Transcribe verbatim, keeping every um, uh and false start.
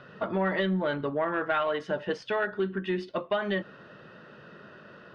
More inland, the warmer valleys have historically produced abundant